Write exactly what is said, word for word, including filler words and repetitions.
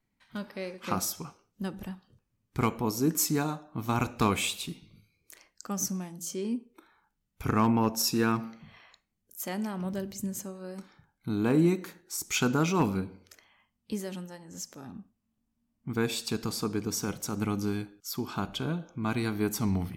Okay, okay. Hasła. Dobra. Propozycja wartości. Konsumenci. Promocja. Cena, model biznesowy. Lejek sprzedażowy. I zarządzanie zespołem. Weźcie to sobie do serca, drodzy słuchacze. Maria wie, co mówi.